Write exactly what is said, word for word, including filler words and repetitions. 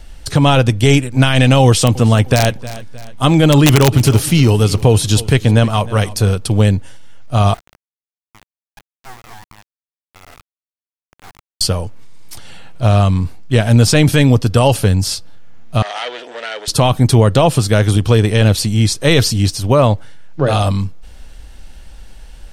come out of the gate at nine and oh or something like that, I'm going to leave it open to the field as opposed to just picking them outright to, to win. Uh, so, um, yeah, and the same thing with the Dolphins. Uh, I was when I was talking to our Dolphins guy, because we play the N F C East, A F C East as well. Right. Um,